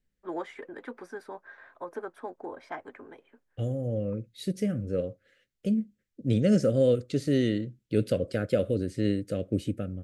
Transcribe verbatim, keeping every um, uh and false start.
螺旋的，就不是说哦这个错过下一个就没了。哦，是这样子哦。诶，你那个时候就是有找家教或者是找补习班吗？